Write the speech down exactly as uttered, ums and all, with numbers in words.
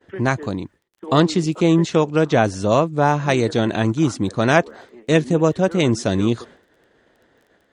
نکنیم. آن چیزی که این شغل را جذاب و هیجان انگیز می کند ارتباطات انسانی